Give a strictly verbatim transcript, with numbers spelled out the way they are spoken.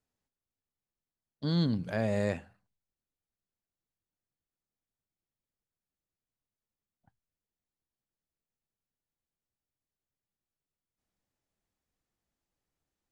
Hum, é.